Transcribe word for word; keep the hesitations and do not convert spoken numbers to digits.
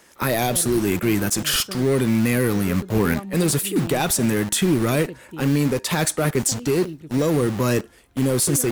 I absolutely agree. That's extraordinarily important. And there's a few gaps in there too, right? I mean, the tax brackets did lower, but, you know, since they